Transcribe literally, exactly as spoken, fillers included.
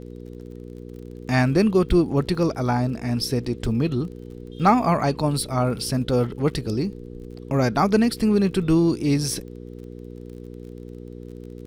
and then go to vertical align and set it to middle. Now our icons are centered vertically. Alright, now the next thing we need to do is